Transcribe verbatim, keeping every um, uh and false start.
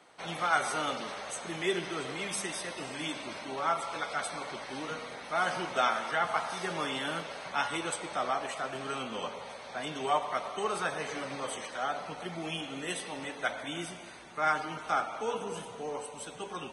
E vazando os primeiros dois mil e seiscentos litros doados pela Caixa de Cultura para ajudar já a partir de amanhã a rede hospitalar do estado do Rio Grande do Norte. Está indo algo para todas as regiões do nosso estado, contribuindo nesse momento da crise para juntar todos os esforços do setor produtivo.